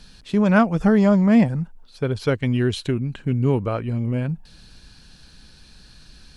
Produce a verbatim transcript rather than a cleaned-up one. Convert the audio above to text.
She went out with her young man, said a second-year student who knew about young men.